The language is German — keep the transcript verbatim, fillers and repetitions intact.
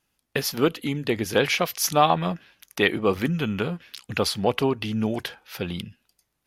Es wird ihm der Gesellschaftsname „Der Überwindende“ und das Motto „Die Not“ verliehen.